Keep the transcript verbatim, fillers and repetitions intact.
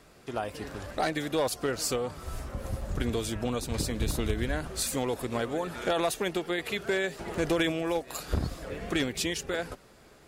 Și la echipă? La individual sper să prind o zi bună, să mă simt destul de bine, să fie un loc cât mai bun. Iar la sprintul pe echipe ne dorim un loc primii cincisprezece.